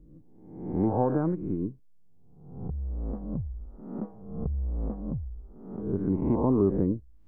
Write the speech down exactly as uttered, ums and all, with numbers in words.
Hold down the key. Just going to keep on looping.